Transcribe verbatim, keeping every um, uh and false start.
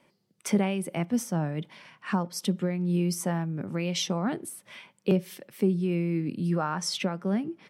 today's episode helps to bring you some reassurance if for you, you are struggling